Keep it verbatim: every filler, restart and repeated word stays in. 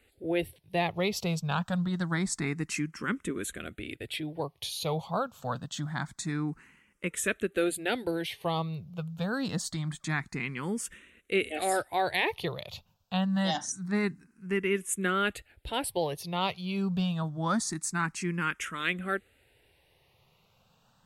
with that race day is not going to be the race day that you dreamt it was going to be, that you worked so hard for, that you have to accept that those numbers from the very esteemed Jack Daniels it, yes. are are accurate, and that yes. that that it's not possible. It's not you being a wuss. It's not you not trying hard.